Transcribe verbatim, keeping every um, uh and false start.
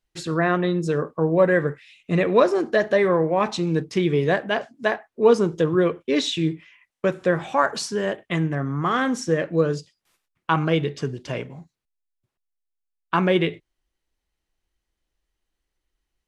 surroundings or, or whatever. And it wasn't that they were watching the T V. That, that, that wasn't the real issue, but their heart set and their mindset was, I made it to the table. I made it